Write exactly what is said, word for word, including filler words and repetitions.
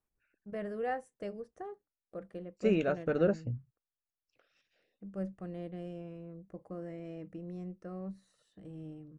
¿Verduras te gusta? Porque le puedes Sí, las poner verduras sí. también, le puedes poner eh, un poco de pimientos, eh,